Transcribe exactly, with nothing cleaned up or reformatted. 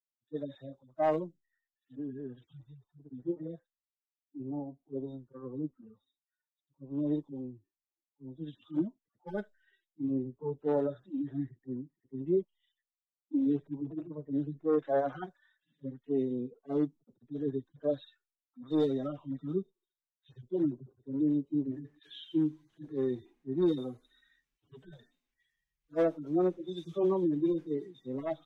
queda ejecutado el principio y no puede entrar los vehículos. Se puede ir con un destino, y con todas las imágenes que tendré, y este principio va a tener que trabajar porque hay protectores de chicas arriba y abajo en salud que se ponen, porque también tienen un tipo de vida los protectores. Ahora, cuando no me protege su no me olvido que se va